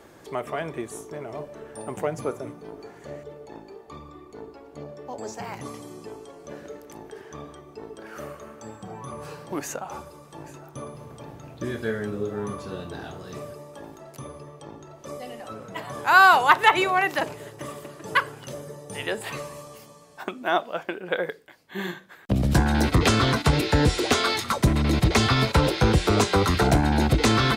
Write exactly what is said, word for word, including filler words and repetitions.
My friend, he's, you know, I'm friends with him. What was that? Woosah. Do me a favor and deliver him to Natalie. No, no, no. Oh, I thought you wanted to. He just. I'm not letting it hurt.